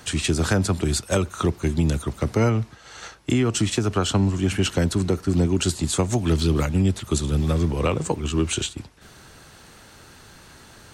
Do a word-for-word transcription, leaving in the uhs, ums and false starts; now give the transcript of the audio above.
Oczywiście zachęcam, to jest elk kropka gmina kropka p l i oczywiście zapraszam również mieszkańców do aktywnego uczestnictwa w ogóle w zebraniu, nie tylko ze względu na wybory, ale w ogóle, żeby przyszli.